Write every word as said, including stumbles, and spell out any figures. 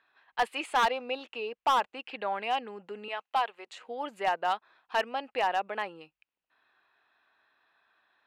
ਅਸੀਂ ਸਾਰੇ ਮਿਲ ਕੇ ਭਾਰਤੀ ਖਿਡੌਣਿਆਂ ਨੂੰ ਦੁਨੀਆ ਭਰ ਵਿੱਚ ਹੋਰ ਜ਼ਿਆਦਾ ਹਰਮਨ ਪਿਆਰਾ ਬਣਾਈਏ।